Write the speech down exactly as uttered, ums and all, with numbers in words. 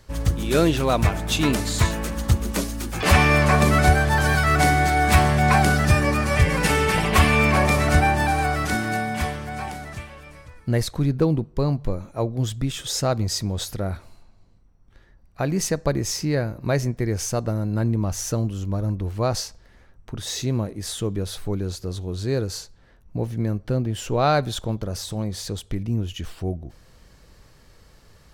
e Ângela Martins. Na escuridão do pampa, alguns bichos sabem se mostrar. Alice aparecia mais interessada na animação dos maranduvás, por cima e sob as folhas das roseiras, movimentando em suaves contrações seus pelinhos de fogo.